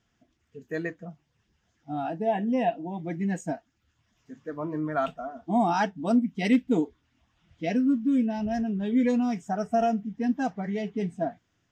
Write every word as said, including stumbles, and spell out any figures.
ಚಿರತೆ ಎಲ್ಲಿತ್ತು? ಅದೇ ಅಲ್ಲೇ ಓ ಬದ್ದಿನ ಸರ್ ಚಿರತೆ ಬಂದು ನಿನ್ ಮೇಲೆ ಆತ? ಹ್ಞೂ ಆತ್ ಬಂದು ಕೆರಿತು. ಕೆರೆದದ್ದು ನಾನು ನವಿಲೇನೋ ಸರಸರ ಅಂತಿತ್ತೆ ಅಂತ ಪರ್ಯಾಯ ಸರ್.